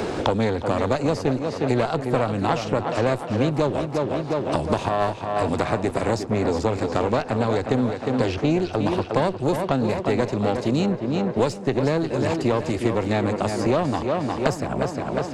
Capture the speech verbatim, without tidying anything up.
القومية للكهرباء يصل إلى أكثر من عشرة آلاف ميجا وات. أوضح المتحدث الرسمي لوزارة الكهرباء أنه يتم تشغيل المحطات وفقا لاحتياجات المواطنين واستغلال الاحتياطي في برنامج الصيانة السنوي.